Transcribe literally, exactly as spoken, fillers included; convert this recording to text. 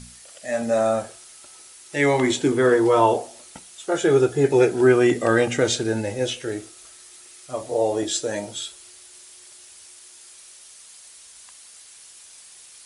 and uh, they always do very well, especially with the people that really are interested in the history of all these things.